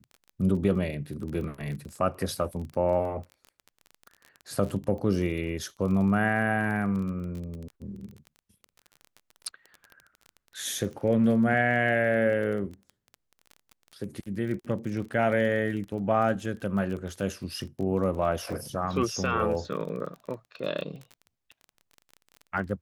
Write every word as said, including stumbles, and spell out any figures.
Indubbiamente, indubbiamente. Infatti è stato un po', è stato un po' così. Secondo me, mh, secondo me, se ti devi proprio giocare il tuo budget, è meglio che stai sul sicuro e vai sul Sul Samsung o Samsung, ok. anche